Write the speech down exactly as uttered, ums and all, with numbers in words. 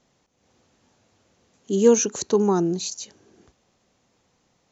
ежик в туманности